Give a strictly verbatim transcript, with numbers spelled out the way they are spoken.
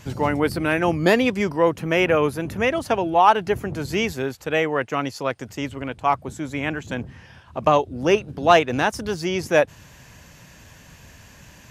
Growing Wisdom, and I know many of you grow tomatoes, and tomatoes have a lot of different diseases. Today we're at Johnny Selected Seeds. We're going to talk with Susie Anderson about late blight, and that's a disease that